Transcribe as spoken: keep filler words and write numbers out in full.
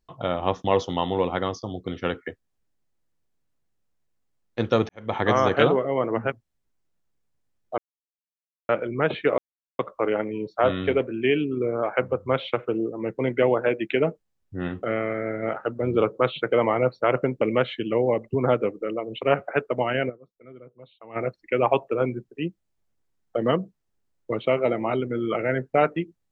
آه، هاف ماراثون معمول ولا حاجه مثلا ممكن نشارك فيها. انت بتحب حاجات اه زي كده؟ حلو قوي، انا بحب المشي اكتر. يعني ساعات امم. كده بالليل آه، احب اتمشى في ال- لما يكون الجو هادي كده. امم. آه، احب انزل اتمشى كده مع نفسي. عارف انت المشي اللي هو بدون هدف ده، اللي انا مش رايح في حته معينه، بس نازل اتمشى مع نفسي كده، احط الهاند فري تمام، واشغل يا معلم الاغاني بتاعتي